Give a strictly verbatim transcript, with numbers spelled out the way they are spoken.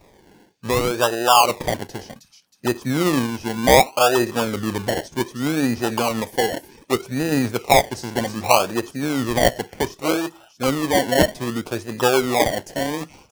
There is a lot of competition, which means you're not always going to be the best, which means you're going to fail, which means the practice is going to be hard, which means you're going to have to push through when you don't want to because the goal you want to attain